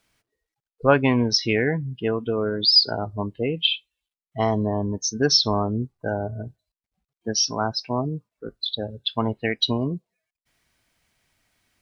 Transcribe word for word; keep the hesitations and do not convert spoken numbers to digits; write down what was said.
plugins here, Gildor's uh, homepage, and then it's this one, the this last one for uh, twenty thirteen.